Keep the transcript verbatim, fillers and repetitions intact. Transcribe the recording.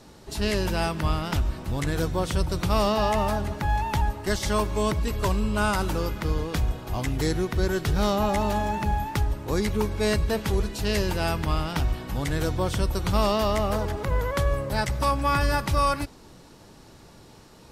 আমার মনের বসত ঘর কেশবতী কন্যা লো অঙ্গে রূপের ঝড় ওই রূপেতে পুরছে আমার মনের বসত ঘর এত মায়া তোর